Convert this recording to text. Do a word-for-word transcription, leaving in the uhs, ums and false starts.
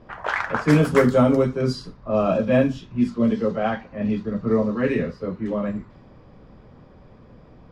As soon as we're done with this uh, event, he's going to go back and he's going to put it on the radio. So if you want to